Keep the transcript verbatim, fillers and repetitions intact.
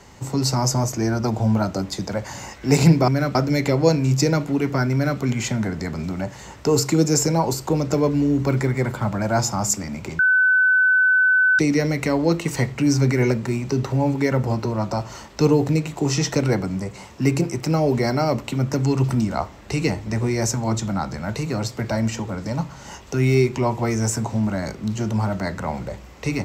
Full सांस सांस ले रहा था, घूम रहा था अच्छी तरह, लेकिन बाद में ना बाद में क्या हुआ, नीचे ना पूरे पानी में ना पोल्यूशन कर दिया बंदू ने, तो उसकी वजह से ना उसको मतलब अब मुंह ऊपर करके रखना पड़ रहा है सांस लेने के लिए। एरिया में क्या हुआ कि फैक्ट्रीज़ वगैरह लग गई तो धुआं वगैरह बहुत हो रहा था, तो रोकने की कोशिश कर रहे बंदे, लेकिन इतना हो गया ना अब कि मतलब वो रुक नहीं रहा। ठीक है, देखो ये ऐसे वॉच बना देना, ठीक है, और इस पर टाइम शो कर देना, तो ये क्लॉकवाइज ऐसे घूम रहा है जो तुम्हारा बैकग्राउंड है। ठीक है,